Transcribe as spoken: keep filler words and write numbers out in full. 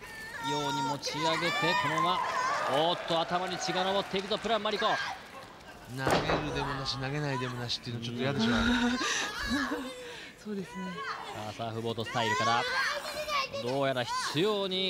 ように持ち上げてこのままおっと頭に血が上っていくとプランマリコ。投げるでもなし投げないでもなしっていうのちょっと嫌でしょ。そうですね。さあサーフボードスタイルからどうやら必要に